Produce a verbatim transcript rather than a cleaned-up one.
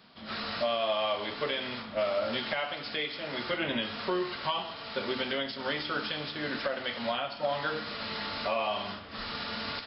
Uh, we put in uh, a new capping station. We put in an improved pump that we've been doing some research into to try to make them last longer. Um,